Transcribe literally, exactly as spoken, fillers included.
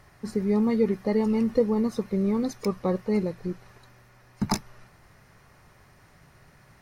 Recibió mayoritariamente buenas opiniones por parte de la crítica.